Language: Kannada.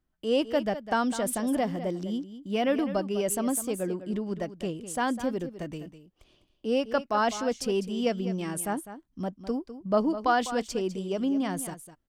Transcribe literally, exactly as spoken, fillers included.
ಏಕ ದತ್ತಾಂಶ ಸಂಗ್ರಹದಲ್ಲಿ ಎರಡು ಬಗೆಯ ಸಮಸ್ಯೆಗಳು ಇರುವುದಕ್ಕೆ ಸಾಧ್ಯವಿರುತ್ತದೆ: ಏಕ ಪಾರ್ಶ್ವಛೇದೀಯ ವಿನ್ಯಾಸ ಮತ್ತು ಬಹು ಪಾರ್ಶ್ವಛೇದೀಯ ವಿನ್ಯಾಸ.